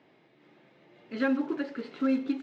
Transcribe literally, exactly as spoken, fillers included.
Et j'aime beaucoup parce que Stray Kids